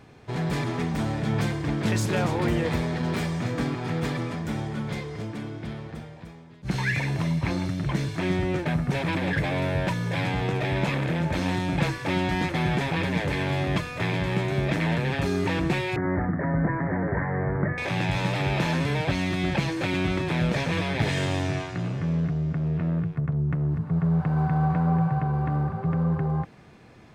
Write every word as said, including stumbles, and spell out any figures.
Chrysler Rouillet.